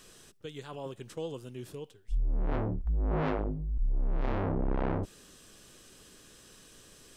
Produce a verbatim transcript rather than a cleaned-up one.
But you have all the control of the new filters.